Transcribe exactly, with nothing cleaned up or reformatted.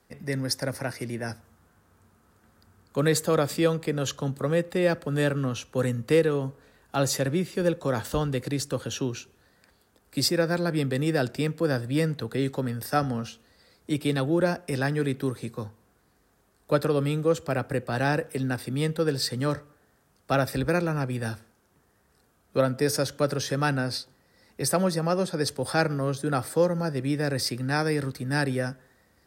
de nuestra fragilidad. Con esta oración que nos compromete a ponernos por entero al servicio del corazón de Cristo Jesús, quisiera dar la bienvenida al tiempo de Adviento que hoy comenzamos y que inaugura el año litúrgico. Cuatro domingos para preparar el nacimiento del Señor, para celebrar la Navidad. Durante estas cuatro semanas estamos llamados a despojarnos de una forma de vida resignada y rutinaria